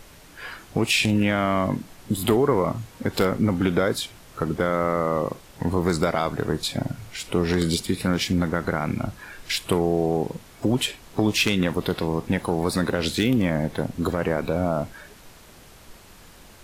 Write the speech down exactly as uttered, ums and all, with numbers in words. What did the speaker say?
Очень э, здорово это наблюдать, когда вы выздоравливаете, что жизнь действительно очень многогранна, что путь получения вот этого вот некого вознаграждения, это говоря, да,